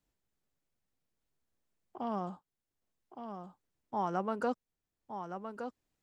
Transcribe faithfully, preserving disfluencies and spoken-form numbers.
อ๋ออ๋ออ๋อแล้วมันก็อ๋อแล้วมันก็